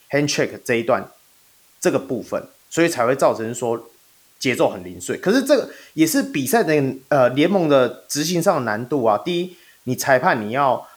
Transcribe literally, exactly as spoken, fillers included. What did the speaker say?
handshake 这一段这个部分，所以才会造成说节奏很零碎。可是这个也是比赛的呃联盟的执行上的难度啊。第一，你裁判你要